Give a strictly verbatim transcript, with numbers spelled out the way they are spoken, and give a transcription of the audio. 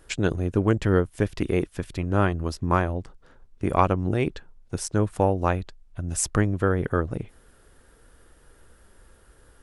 Fortunately, the winter of fifty-eight fifty-nine was mild, the autumn late, the snowfall light, and the spring very early.